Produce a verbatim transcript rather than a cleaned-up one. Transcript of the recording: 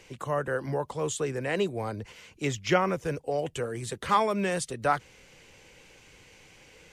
Carter more closely than anyone is Jonathan Alter. He's a columnist, a doc.